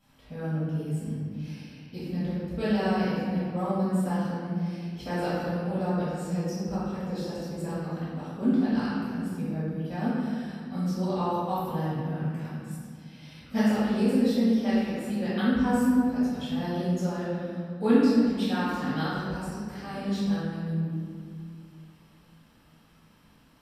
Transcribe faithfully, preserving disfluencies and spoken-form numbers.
Hören und lesen. Ich finde Thriller, ich finde Romance-Sachen. Ich weiß auch, wenn du Urlaub und es ist halt super praktisch, dass du die Sachen auch einfach runterladen kannst, die Hörbücher, und so auch offline hören kannst. Du kannst auch die Lesegeschwindigkeit flexibel anpassen, falls es mal schneller gehen soll. Und mit dem Schlaftimer verpasst du keine Schlafminuten.